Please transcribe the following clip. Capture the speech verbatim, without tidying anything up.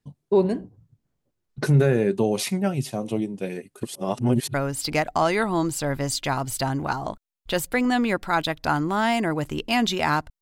너는? 근데 너 식량이 제한적인데 그렇구나. Pros to get all your home service jobs done well. Just bring them your project online or with the Angie app,